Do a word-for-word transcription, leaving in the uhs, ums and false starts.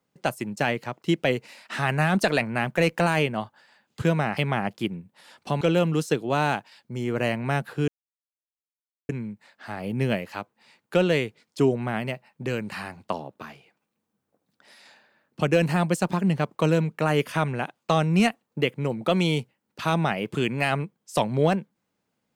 ตัดสินใจครับที่ไปหาน้ำจากแหล่งน้ำใกล้ๆเนาะเพื่อมาให้หมากินพร้อมก็เริ่มรู้สึกว่ามีแรงมากขึ้นหายเหนื่อยครับก็เลยจูงม้าเนี่ยเดินทางต่อไปพอเดินทางไปสักพักหนึ่งครับก็เริ่มใกล้ค่ำละตอนเนี้ยเด็กหนุ่มก็มีผ้าไหมผืนงามสองม้วน